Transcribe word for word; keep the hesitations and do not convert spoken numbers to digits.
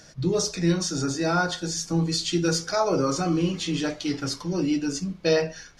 Duas crianças asiáticas estão vestidas calorosamente em jaquetas coloridas em pé